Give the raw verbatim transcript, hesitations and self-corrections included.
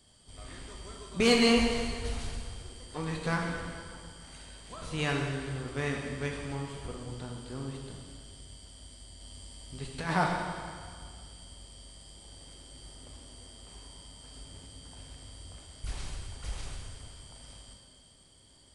Viene. ¿Dónde está? Sí, al ve, ve como un supermutante. ¿Dónde está? ¿Dónde está?